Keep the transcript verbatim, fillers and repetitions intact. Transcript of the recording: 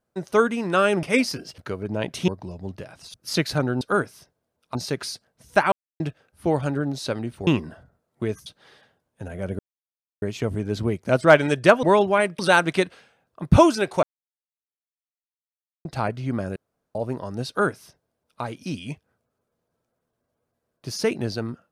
thirty-nine cases of COVID nineteen or global deaths. six hundred Earth on six thousand four hundred seventy-four with, and I got a great show for you this week. That's right. And the devil worldwide advocate, I'm posing a question tied to humanity evolving on this earth, that is, does Satanism